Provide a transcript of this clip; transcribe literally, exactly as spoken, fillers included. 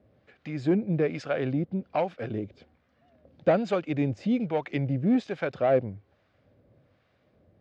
die Sünden der Israeliten auferlegt. Dann sollt ihr den Ziegenbock in die Wüste vertreiben.